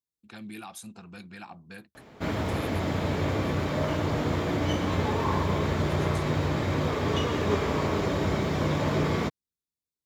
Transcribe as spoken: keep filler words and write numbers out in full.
كان بيلعب سنتر باك، بيلعب باك. فاهم؟